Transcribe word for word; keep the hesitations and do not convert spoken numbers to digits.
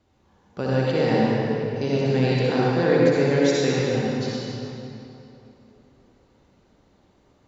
But again, he had made a very clear statement.